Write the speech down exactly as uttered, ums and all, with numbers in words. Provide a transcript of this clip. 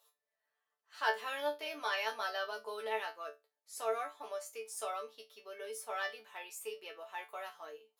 সাধাৰণতে মায়া মালাৱা গৌলাৰ আগত স্বৰৰ সমষ্টিত স্বৰম শিকিবলৈ চৰালি ভাৰিচেই ব্যৱহাৰ কৰা হয়।